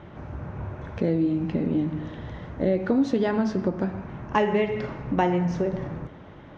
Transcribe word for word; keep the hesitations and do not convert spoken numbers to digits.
Qué bien, qué bien. Eh, ¿Cómo se llama su papá? Alberto Valenzuela.